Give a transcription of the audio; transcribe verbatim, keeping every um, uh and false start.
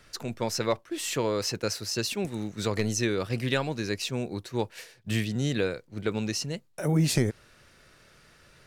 Est-ce qu'on peut en savoir plus sur euh, cette association ? Vous, vous organisez euh, régulièrement des actions autour du vinyle ou de la bande dessinée ? Oui, c'est...